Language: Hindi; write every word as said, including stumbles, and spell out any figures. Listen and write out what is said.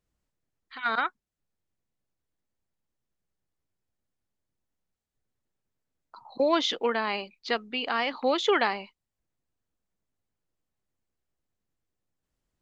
हाँ। होश उड़ाए जब भी आए होश उड़ाए।